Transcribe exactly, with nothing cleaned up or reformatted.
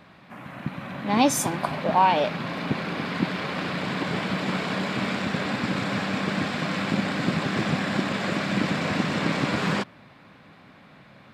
Nice and quiet.